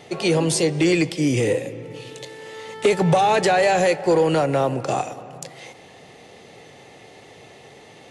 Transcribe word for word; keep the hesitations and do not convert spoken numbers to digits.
कि हमसे डील की है। एक बाज आया है कोरोना नाम का,